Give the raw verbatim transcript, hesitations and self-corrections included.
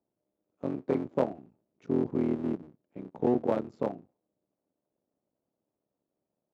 Ng Teng Fong, Choo Hwee Lim, and Koh Guan Song.